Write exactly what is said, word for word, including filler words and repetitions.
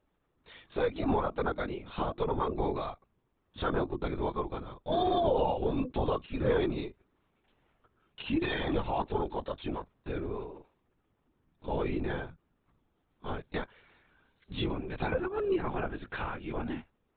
最近もらった中にハートの番号が、写メ送ったけどわかるかな。おー、ほんとだ、綺麗に。綺麗にハートの形になってる。かわいいね。はい。いや、自分で垂れた分には、ほら別に鍵はね。